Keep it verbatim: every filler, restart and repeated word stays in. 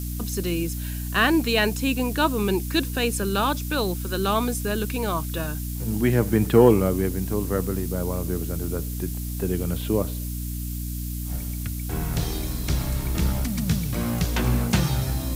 subsidies, and the Antiguan government could face a large bill for the llamas they're looking after. And we have been told, uh, we have been told verbally by one of the representatives that, that they're going to sue us.